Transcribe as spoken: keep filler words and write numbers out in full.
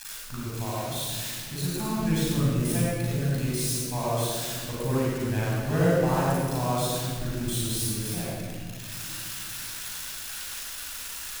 Good pause is a combination of the effect indicates the pause according to them, whereby the pause produces the effect.